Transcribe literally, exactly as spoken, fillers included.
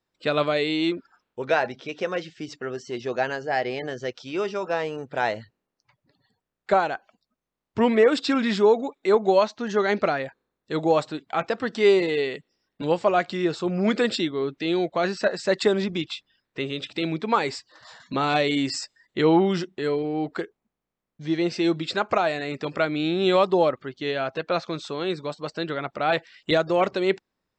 Que ela vai... Ô, Gabi, o que, que é mais difícil pra você? Jogar nas arenas aqui ou jogar em praia? Cara, pro meu estilo de jogo, eu gosto de jogar em praia. Eu gosto. Até porque... Não vou falar que eu sou muito antigo. Eu tenho quase sete anos de beat. Tem gente que tem muito mais. Mas eu... eu... vivenciei o beat na praia, né? Então, pra mim, eu adoro. Porque até pelas condições, gosto bastante de jogar na praia. E adoro também